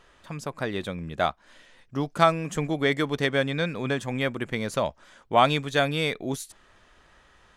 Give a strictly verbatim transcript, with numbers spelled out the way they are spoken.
참석할 예정입니다. 루캉 중국 외교부 대변인은 오늘 정례 브리핑에서 왕이 부장이 오스